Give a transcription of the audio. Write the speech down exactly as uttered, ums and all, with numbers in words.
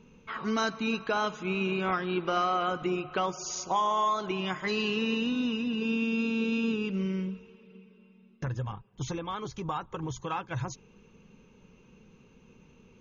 برحمتك في عبادك الصالحين. तर्जमा, तो सुलेमान उसकी बात पर मुस्कुरा कर हंस